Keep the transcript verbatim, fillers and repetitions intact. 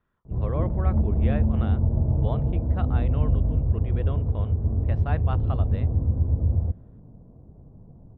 ঘৰৰ পৰা কঢ়িয়াই অনা বন শিক্ষা আইনৰ নতুন প্ৰতিবেদনখন ফেঁচাই পাঠশালাতে